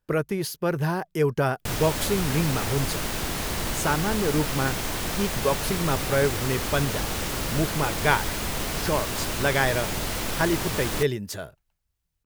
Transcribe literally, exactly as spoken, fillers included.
प्रतिस्पर्धा एउटा बक्सिङ रिङमा हुन्छ, सामान्य रूपमा किकबक्सिङमा प्रयोग हुने पन्जा, मुखमा गार्ड, सर्ट्स लगाएर खाली खुट्टै खेलिन्छ।